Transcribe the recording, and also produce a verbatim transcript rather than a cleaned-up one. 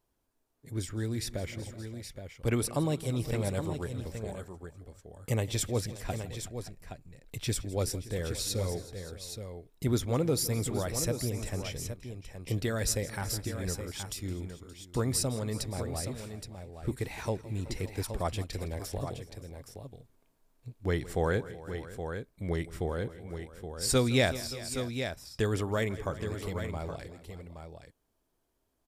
It was really special, really special. But it was unlike anything I'd ever written before. Ever written before. And I just wasn't cutting it. I just wasn't cutting it. It just wasn't there. So it was one of those things where I set the intention, and dare I say, ask the universe to bring someone into my life who could help me take this project to the next level. Wait for it, wait for it, wait for it, wait for it. So yes, so yes, there was a writing partner that came into my life.